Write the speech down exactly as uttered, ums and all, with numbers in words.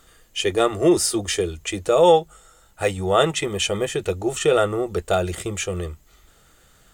שגם הוא סוג של צ'י טהור, היואנצ'י משמש את הגוף שלנו בתהליכים שונים.